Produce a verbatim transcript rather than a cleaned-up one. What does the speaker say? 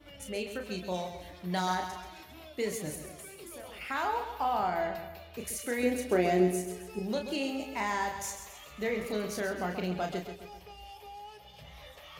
It's made for people, not businesses. So how are experienced brands looking at their influencer marketing budget?